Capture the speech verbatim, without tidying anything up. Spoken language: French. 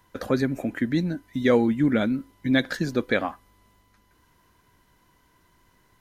Sa troisième concubine, Yao Yulan, une actrice d'opéra.